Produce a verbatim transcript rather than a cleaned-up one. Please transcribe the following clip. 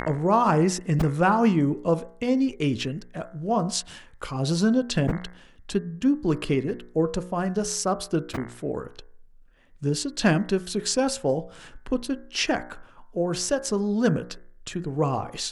A rise in the value of any agent at once causes an attempt to duplicate it or to find a substitute for it. This attempt, if successful, puts a check or sets a limit to the rise.